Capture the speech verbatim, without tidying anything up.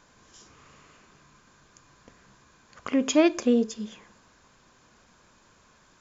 включай третий